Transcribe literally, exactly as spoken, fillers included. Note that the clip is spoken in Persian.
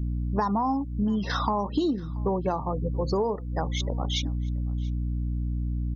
و ما می‌خواهیم رویاهای بزرگ داشته باشیم.